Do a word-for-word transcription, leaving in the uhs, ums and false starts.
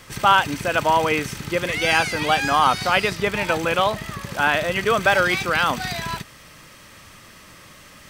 spot instead of always giving it gas and letting off. Try just giving it a little, uh, and you're doing better each round.